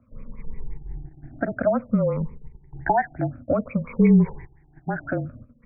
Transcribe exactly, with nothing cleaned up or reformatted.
Прекрасный, кажется, очень сильный мужчина.